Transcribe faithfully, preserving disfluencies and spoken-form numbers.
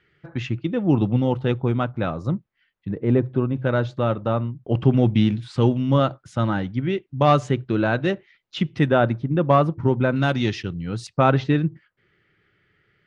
bir şekilde vurdu. Bunu ortaya koymak lazım. Şimdi elektronik araçlardan, otomobil, savunma sanayi gibi bazı sektörlerde çip tedarikinde bazı problemler yaşanıyor. Siparişlerin